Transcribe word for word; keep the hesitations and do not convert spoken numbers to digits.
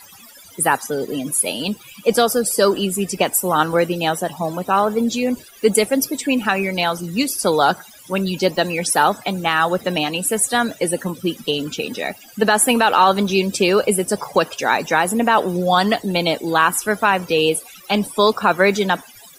is absolutely insane. It's also so easy to get salon-worthy nails at home with Olive and June. The difference between how your nails used to look when you did them yourself and now with the Mani system is a complete game changer. The best thing about Olive and June too is it's a quick dry. Dries in about one minute, lasts for five days, and full coverage in up